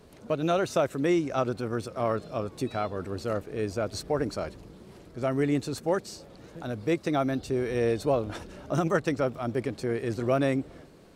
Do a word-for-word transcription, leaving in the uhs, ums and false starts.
But another side for me out of the, out of Two Cab or the reserve is uh, the sporting side, because I'm really into sports, and a big thing I'm into is, well, a number of things I'm big into is the running,